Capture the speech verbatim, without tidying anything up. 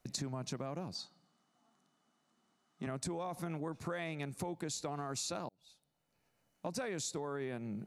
too much about us. You know, too often we're praying and focused on ourselves. I'll tell you a story, and